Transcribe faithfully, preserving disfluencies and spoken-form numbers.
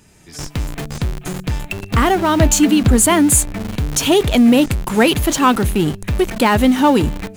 Adorama T V presents Take and Make Great Photography with Gavin Hoey.